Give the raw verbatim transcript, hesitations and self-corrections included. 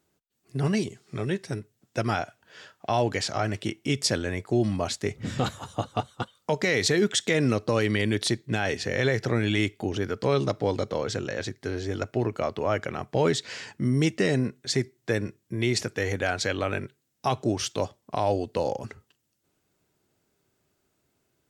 No niin, no nythän tämä aukesi ainakin itselleni kummasti. Okei, se yksi kenno toimii nyt sitten näin. Se elektroni liikkuu siitä toiselta puolta toiselle ja sitten se sieltä purkautuu aikanaan pois. Miten sitten niistä tehdään sellainen akusto autoon?